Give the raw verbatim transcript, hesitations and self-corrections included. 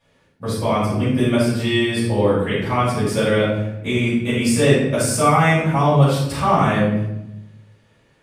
respond to LinkedIn messages or create content, et cetera. And he said, assign how much time